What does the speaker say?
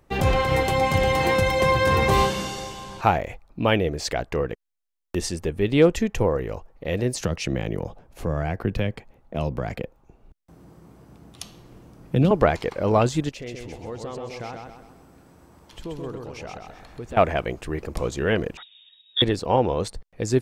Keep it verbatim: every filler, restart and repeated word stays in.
Hi, my name is Scott Dordick. This is the video tutorial and instruction manual for our Accratech L-bracket. An L-bracket allows you to change from a horizontal shot to a vertical shot without having to recompose your image. It is almost as if